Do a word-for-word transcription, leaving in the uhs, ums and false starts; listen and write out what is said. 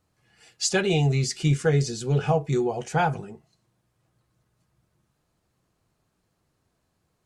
Studying these key phrases will help you while traveling.